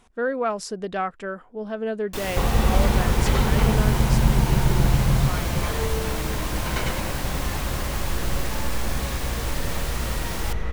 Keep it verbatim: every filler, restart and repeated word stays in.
Very well, said the doctor. We'll have another day, at all events, and I will not dispute the information finding.